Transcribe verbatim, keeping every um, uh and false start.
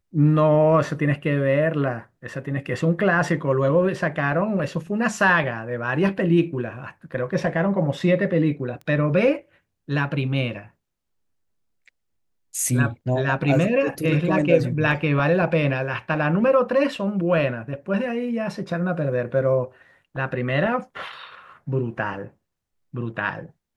No, esa tienes que verla, esa tienes que, es un clásico. Luego sacaron, eso fue una saga de varias películas, hasta- creo que sacaron como siete películas, pero ve la primera. La, Sí, no, la haz primera tu es la que, recomendación. la que vale la pena. Hasta la número tres son buenas. Después de ahí ya se echaron a perder, pero la primera, brutal, brutal.